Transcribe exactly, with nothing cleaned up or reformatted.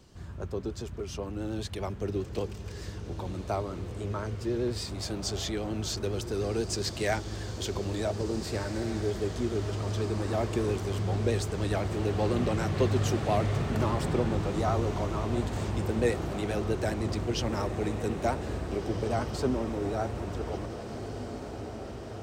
a totes les persones que van perdut tot. Ho comentaven, imatges i sensacions devastadores les que hi ha a la Comunitat Valenciana, i des d'aquí, des del Consell de Mallorca, des dels bombers de Mallorca, les volen donar tot el suport nostre, material, econòmic i també a nivell de tècnics i personal per intentar recuperar la normalitat entre comunitats.